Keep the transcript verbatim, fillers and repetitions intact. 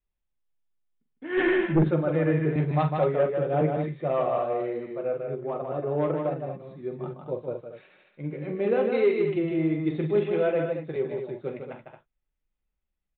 De esa manera tenés más cavidad torácica eh, para resguardar órganos y demás cosas. En, en verdad que, que, que se puede llegar a extremos con esta.